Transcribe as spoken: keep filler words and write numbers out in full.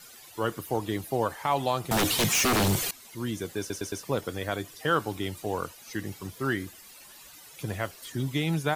right before game four, how long can they keep shooting threes at this, this, this clip? And they had a terrible game four shooting from three. Can they have two games that